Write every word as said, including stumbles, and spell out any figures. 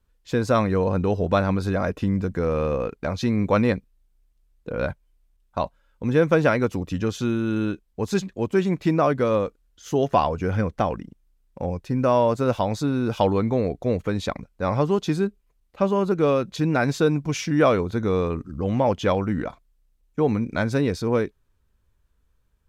线上有很多伙伴，他们是想来听这个两性观念，对不对？好，我们先分享一个主题，就是我是我最近听到一个说法，我觉得很有道理。我、哦、听到这好像是郝伦跟我跟我分享的，然后他说，其实他说这个其实男生不需要有这个容貌焦虑啊，因为我们男生也是会